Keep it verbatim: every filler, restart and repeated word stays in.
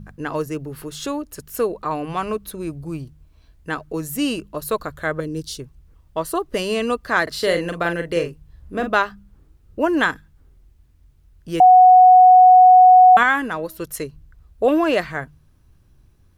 na ozebufushu tetew ahoma no to egui na ozi oso kakraba nechi oso penyen no ka che ne ba no de meba wona ye mara na wosote wo ho ye ha